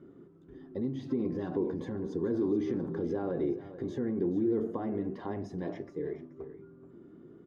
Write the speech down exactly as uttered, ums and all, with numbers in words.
An interesting example concerns the resolution of causality concerning the Wheeler-Feynman time-symmetric theory.